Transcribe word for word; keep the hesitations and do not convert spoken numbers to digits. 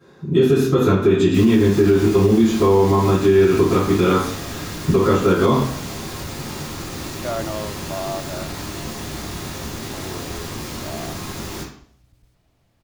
Jesteś specem w tej dziedzinie, więc jeżeli ty to mówisz, to mam nadzieję, że to trafi teraz do każdego.